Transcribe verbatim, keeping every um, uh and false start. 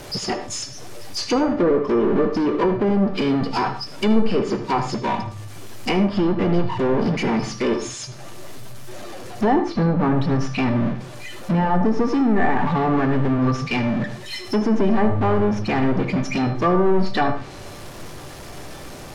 sets. Store vertically with the open end up in the case of possible, and keep in a pull and drag space. Let's move on to the scanner. Now, this isn't your at-home run-of-the-mill scanner. This is a high-quality scanner that can scan photos, documents,